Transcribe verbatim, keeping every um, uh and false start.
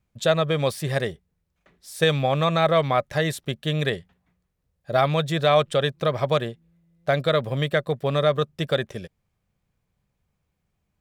ପଞ୍ଚାନବେ ମସିହାରେ, ସେ 'ମନନାର ମାଥାଇ ସ୍ପିକିଂ'ରେ ରାମଜୀ ରାଓ ଚରିତ୍ର ଭାବରେ ତାଙ୍କର ଭୂମିକାକୁ ପୁନରାବୃତ୍ତି କରିଥିଲେ ।